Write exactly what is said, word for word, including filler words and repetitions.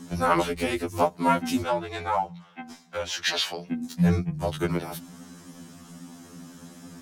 Met name gekeken, wat maakt die meldingen nou uh, succesvol? En wat kunnen we daarvan?